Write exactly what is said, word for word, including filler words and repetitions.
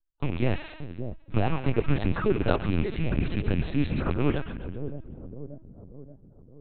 Oh, yes. But I don't think a person could without being seen if you've been seasoned or loaded up.